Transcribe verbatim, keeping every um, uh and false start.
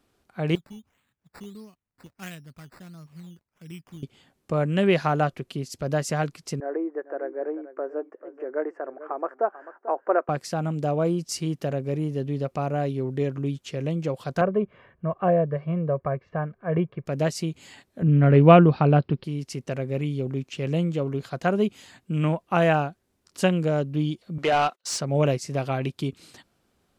اړیکو جوړو چې آیا د پاکستان او هند اړیکو په نوې حالاتو کې په داسې حال کې چې نړۍ د ترهګرۍ په ضد جګړې سره مخامخ ده او خپل پاکستان هم دا وایي چې ترهګري د دوی لپاره یو ډېر لوی چیلنج او خطر دی. نو آیا د هند او پاکستان اړیکې په داسې نړیوالو حالاتو کې چې ترهګري یو لوی چیلنج او لوی خطر دی، نو آیا څنګه دوی بیا سمولای شي دغه اړیکې